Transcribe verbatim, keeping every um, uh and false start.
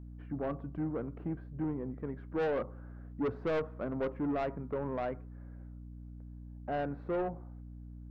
you want to do and keeps doing, and you can explore yourself and what you like and don't like. And so